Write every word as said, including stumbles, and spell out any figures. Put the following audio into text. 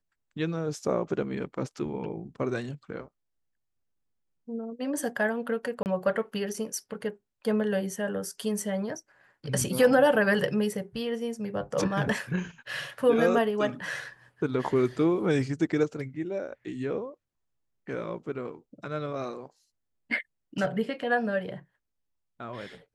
Yo no he estado, pero mi papá estuvo un par de años, creo. No, a mí me sacaron creo que como cuatro piercings porque yo me lo hice a los quince años. Y así, yo no No. era rebelde, me hice piercings, me iba a tomar, fumé Yo te, marihuana. te lo juro, tú me dijiste que eras tranquila y yo quedaba, pero anonadado. No, dije que era Noria. Ah, bueno.